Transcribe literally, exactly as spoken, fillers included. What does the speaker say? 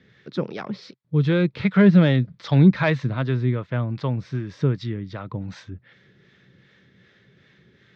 重要性。我觉得 Cake Resume 从一开始它就是一个非常重视设计的一家公司。